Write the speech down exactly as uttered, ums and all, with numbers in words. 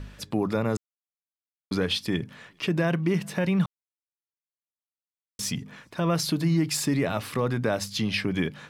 بردن از گذشته که در بهترین توسط یک سری افراد دستچین شده